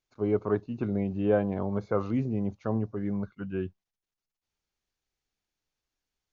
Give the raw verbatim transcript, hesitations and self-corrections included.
свои отвратительные деяния, унося жизни ни в чем не повинных людей.